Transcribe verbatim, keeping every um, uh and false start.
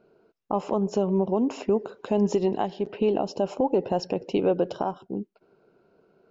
Auf unserem Rundflug können Sie den Archipel aus der Vogelperspektive betrachten.